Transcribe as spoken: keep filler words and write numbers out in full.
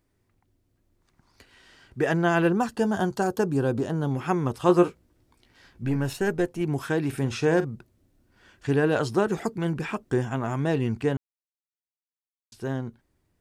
بأن على المحكمة أن تعتبر بأن محمد خضر بمثابة مخالف شاب خلال إصدار حكم بحقه عن أعمال كان